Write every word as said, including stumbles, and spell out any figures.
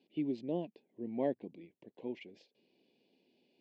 He was not remarkably precocious.